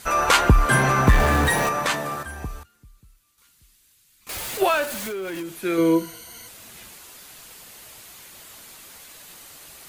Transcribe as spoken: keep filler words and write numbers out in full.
What's good, YouTube?